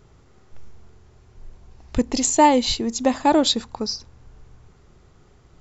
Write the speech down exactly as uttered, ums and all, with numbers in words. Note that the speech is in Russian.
потрясающий у тебя хороший вкус